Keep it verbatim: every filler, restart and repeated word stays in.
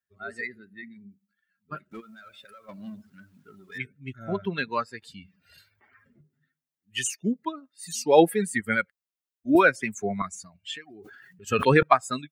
Mas é isso, eu digo, eu cheirava muito, né? Me, me ah. conta um negócio aqui. Desculpa se soar ofensivo, né? Chegou essa informação, chegou. Eu só tô repassando o que